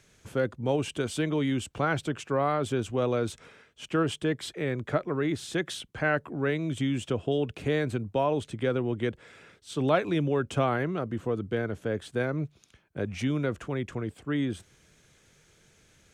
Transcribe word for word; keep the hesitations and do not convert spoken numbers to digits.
affect most uh, single-use plastic straws as well as stir sticks and cutlery. Six-pack rings used to hold cans and bottles together will get slightly more time uh, before the ban affects them. Uh, June of twenty twenty-three is